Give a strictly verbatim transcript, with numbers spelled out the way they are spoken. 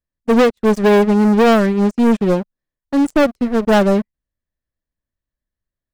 The witch was raving and roaring as usual, and said to her brother,